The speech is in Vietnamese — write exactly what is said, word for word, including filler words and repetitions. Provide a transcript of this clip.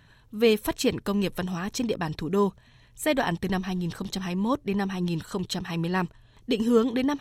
về phát triển công nghiệp văn hóa trên địa bàn thủ đô, giai đoạn từ năm hai nghìn không trăm hai mươi mốt đến năm hai nghìn không trăm hai mươi lăm, định hướng đến năm